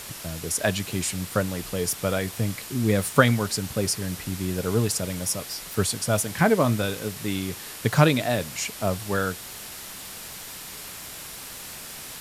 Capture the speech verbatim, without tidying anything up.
uh, this education-friendly place. But I think we have frameworks in place here in P V that are really setting us up for success and kind of on the the, the cutting edge of where